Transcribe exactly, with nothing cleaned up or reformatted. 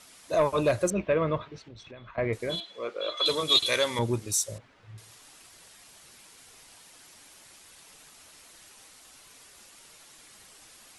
لا هو اللي اعتزل تقريبا واحد اسمه اسلام حاجه كده، وخد برضه تقريبا موجود لسه.